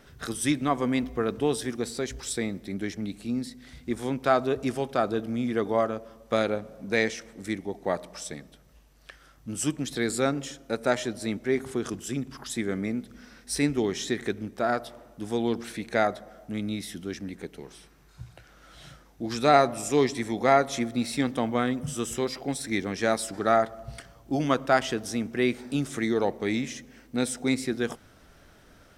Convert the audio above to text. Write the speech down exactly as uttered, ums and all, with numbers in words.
reduzido novamente para doze vírgula seis por cento em dois mil e quinze e voltado, e voltado a diminuir agora para dez vírgula quatro por cento. Nos últimos três anos, a taxa de desemprego foi reduzindo progressivamente, sendo hoje cerca de metade do valor verificado no início de dois mil e catorze. Os dados hoje divulgados evidenciam também que os Açores conseguiram já assegurar uma taxa de desemprego inferior ao país, na sequência da